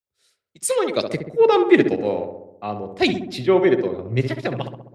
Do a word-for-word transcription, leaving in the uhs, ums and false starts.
いつの間にか鉄鋼弾ベルトと、あの、対地上ベルトがめちゃくちゃま